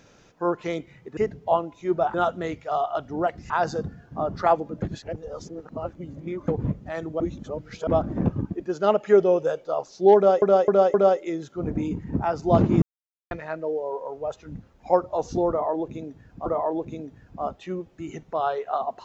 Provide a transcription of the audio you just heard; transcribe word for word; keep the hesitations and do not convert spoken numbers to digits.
hurricane. It hit on Cuba, did not make uh, a direct hazard uh, travel between and it does not appear though that uh, Florida, Florida, Florida is going to be as lucky. Panhandle or, or western part of Florida are looking are looking uh, to be hit by uh, a